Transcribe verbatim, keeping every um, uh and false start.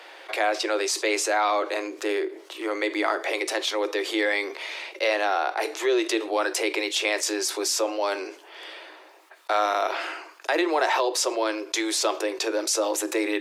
You know, they space out and they, you know, maybe aren't paying attention to what they're hearing. And uh, I really didn't want to take any chances with someone. Uh, I didn't want to help someone do something to themselves that they didn't